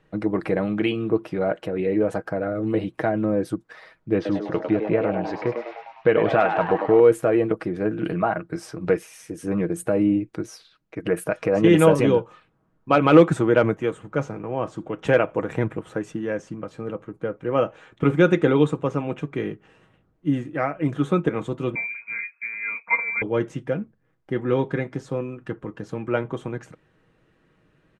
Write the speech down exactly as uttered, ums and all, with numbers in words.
aunque porque era un gringo que iba, que había ido a sacar a un mexicano de su, de su propia tierra, no sé qué. Pero, o sea, tampoco está bien lo que dice el, el man, pues, hombre, si ese señor está ahí, pues, ¿qué le está, qué daño le Sí, está no, haciendo? digo, mal malo que se hubiera metido a su casa, ¿no? A su cochera, por ejemplo, pues ahí sí ya es invasión de la propiedad privada. Pero fíjate que luego eso pasa mucho que, y ah, incluso entre nosotros, white que luego creen que son, que porque son blancos son extra.